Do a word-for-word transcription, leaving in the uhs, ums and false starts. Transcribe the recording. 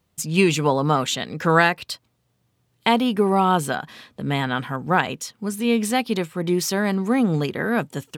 usual emotion, correct? Eddie Garraza, the man on her right, was the executive producer and ringleader of the